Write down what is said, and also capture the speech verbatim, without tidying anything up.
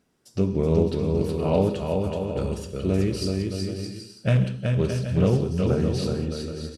The world without Earth place, and with no place.